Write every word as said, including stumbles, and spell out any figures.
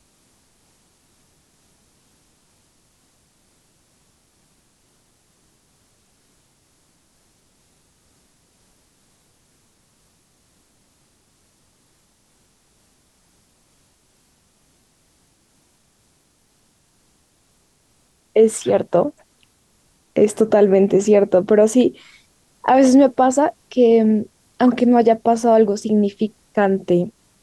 Es cierto, es totalmente cierto, pero sí, a veces me pasa que mm, aunque no haya pasado algo significante